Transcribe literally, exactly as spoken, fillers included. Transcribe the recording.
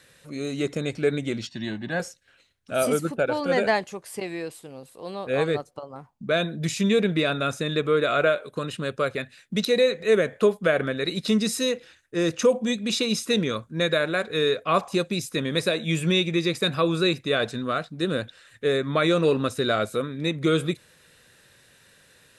yeteneklerini geliştiriyor biraz. Aa, Siz Öbür futbolu tarafta da neden çok seviyorsunuz? Onu evet, anlat bana. ben düşünüyorum bir yandan seninle böyle ara konuşma yaparken. Bir kere evet, top vermeleri. İkincisi e, çok büyük bir şey istemiyor. Ne derler? E, altyapı istemiyor. Mesela yüzmeye gideceksen havuza ihtiyacın var, değil mi? E, mayon olması lazım. Ne gözlük